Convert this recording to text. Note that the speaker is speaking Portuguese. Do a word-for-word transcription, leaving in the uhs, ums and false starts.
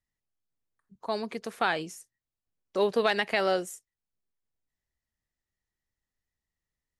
Como que tu faz? Ou tu vai naquelas.